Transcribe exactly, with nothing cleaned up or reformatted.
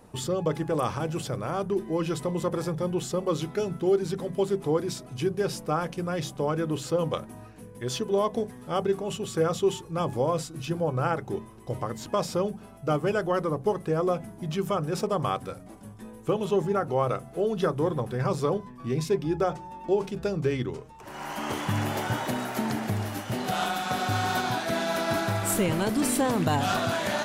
O samba aqui pela Rádio Senado. Hoje estamos apresentando sambas de cantores e compositores de destaque na história do samba. Este bloco abre com sucessos na voz de Monarco, com participação da velha guarda da Portela e de Vanessa da Mata. Vamos ouvir agora Onde a Dor Não Tem Razão e, em seguida, O Quitandeiro. Cena do Samba.